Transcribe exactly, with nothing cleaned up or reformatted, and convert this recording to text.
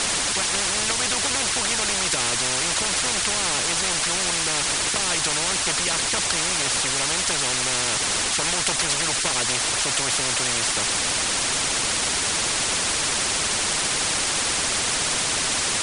lo vedo come un pochino limitato in confronto a esempio un Python o anche P H P che sicuramente sono son molto più sviluppati sotto questo punto di vista.